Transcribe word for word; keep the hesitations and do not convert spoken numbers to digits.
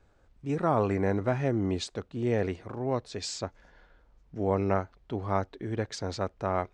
Virallinen vähemmistökieli Ruotsissa vuonna tuhatyhdeksänsataaneljäkymmentäkolme